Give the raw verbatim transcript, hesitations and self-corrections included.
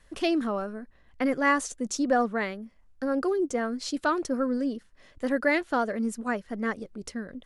came, however, and at last the tea bell rang, and on going down she found to her relief that her grandfather and his wife had not yet returned.